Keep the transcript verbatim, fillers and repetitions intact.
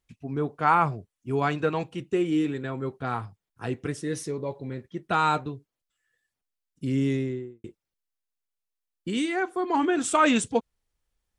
Tipo, o meu carro, eu ainda não quitei ele, né? O meu carro. Aí precisa ser o documento quitado. E, e foi mais ou menos só isso. Porque